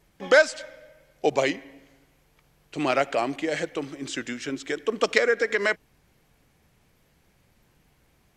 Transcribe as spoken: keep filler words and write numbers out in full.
Best. ओ भाई तुम्हारा काम किया है, तुम इंस्टीट्यूशंस के, तुम तो कह रहे थे कि मैं